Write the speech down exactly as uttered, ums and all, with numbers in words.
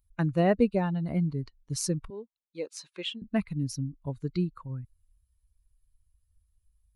And there began and ended the simple yet sufficient mechanism of the decoy.